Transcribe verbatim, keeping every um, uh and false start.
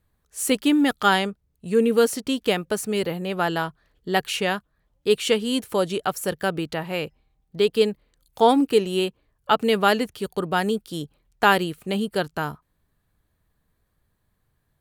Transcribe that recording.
سکم میں قائم university campus میں رہنے والا لکشیا ایک شہید فوجی افسر کا بیٹا ہے لیکن قوم کے لیے اپنے والد کی قربانی کی تعریف نہیں کرتا۔